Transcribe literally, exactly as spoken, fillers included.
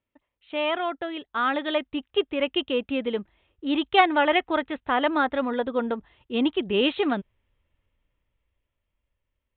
Share ഓട്ടോയിൽ ആളുകളെ തിക്കിത്തിരക്കി കേറ്റിയതിലും ഇരിക്കാൻ വളരെ കുറച്ച് സ്ഥലം മാത്രം ഉള്ളതുകൊണ്ടും എനിക്ക് ദേഷ്യം വന്നു.